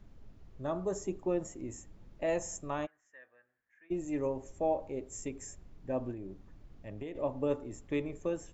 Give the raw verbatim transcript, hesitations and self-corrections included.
Number sequence is S nine seven three zero four eight six W and date of birth is twenty-first